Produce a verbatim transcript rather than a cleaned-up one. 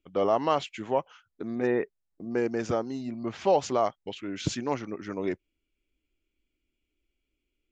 dans la masse, tu vois. Mais, mais mes amis, ils me forcent là, parce que sinon, je, n- je n'aurais